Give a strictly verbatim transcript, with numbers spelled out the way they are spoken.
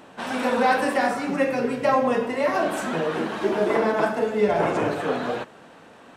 Fiindcă vrea să se asigure că nu-i dea o mătreață, că vremea noastră nu era nici în somn.